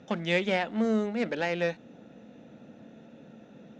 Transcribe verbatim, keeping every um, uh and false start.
คนเยอะแยะมึงไม่เห็นเป็นไรเลย